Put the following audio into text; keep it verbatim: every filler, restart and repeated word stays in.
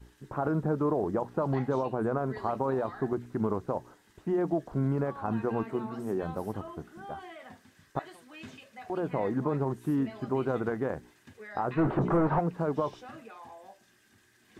바른 태도로 역사 문제와 관련한 과거의 약속을 지킴으로써 피해국 국민의 감정을 존중해야 한다고 덧붙였습니다. 홀에서 일본 정치 지도자들에게 아주 깊은 성찰과